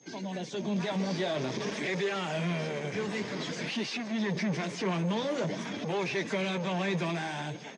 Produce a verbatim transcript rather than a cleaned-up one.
Pendant la Seconde Guerre mondiale, eh bien, euh, j'ai suivi l'occupation allemande. Bon, j'ai collaboré dans la